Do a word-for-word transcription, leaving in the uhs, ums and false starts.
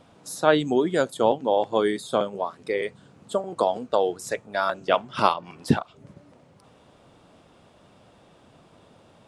細妹約左我去上環嘅中港道食晏飲下午茶